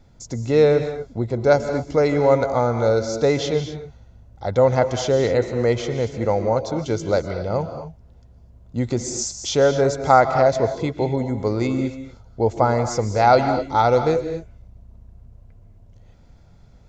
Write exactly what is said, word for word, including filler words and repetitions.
to give. We can definitely play you on, on a station. I don't have to share your information if you don't want to, just let me know. You can share this podcast with people who you believe will find some value out of it.